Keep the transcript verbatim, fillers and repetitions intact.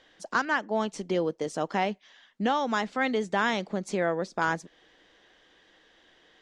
I'm not going to deal with this, okay? No, my friend is dying, Quintero responds.